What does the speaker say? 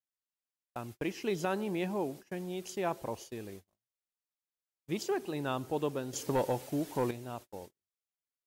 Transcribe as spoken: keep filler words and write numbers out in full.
Tam prišli za ním jeho učeníci a prosili ho: Vysvetli nám podobenstvo o kúkoli na poli.